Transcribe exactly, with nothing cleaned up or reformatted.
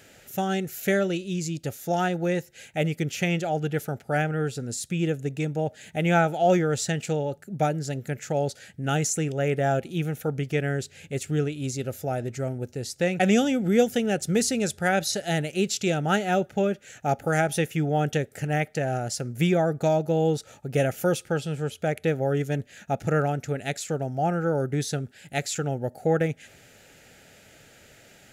fine, fairly easy to fly with, and you can change all the different parameters and the speed of the gimbal, and you have all your essential buttons and controls nicely laid out. Even for beginners, it's really easy to fly the drone with this thing. And the only real thing that's missing is perhaps an H D M I output. Uh, perhaps if you want to connect uh, some V R goggles or get a first-person perspective, or even uh, put it onto an external monitor or do some external recording.